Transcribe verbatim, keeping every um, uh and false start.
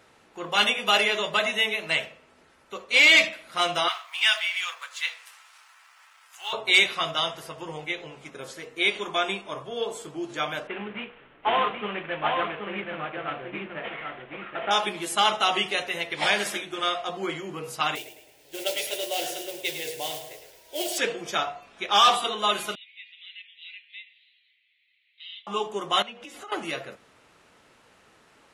कुर्बानी की बारी है तो अब्बा जी देंगे, नहीं। तो एक खानदान, मियां बीवी और बच्चे, वो एक खानदान तस्वुर होंगे उनकी तरफ से एक कुर्बानी, और वो सबूत जामिया तिरमिज़ी और सुनन इब्न माजा में सही है। अता बिन यसार ताबी कहते हैं कि मैंने सैयदना अबू अयूब अंसारी जो नबी सल्लल्लाहु अलैहि वसल्लम के मेजबान थे, उनसे पूछा कि आप सल्लल्लाहु अलैहि वसल्लम के ज़माने मुबारक में आप लोग कुर्बानी किस तरह दिया करते?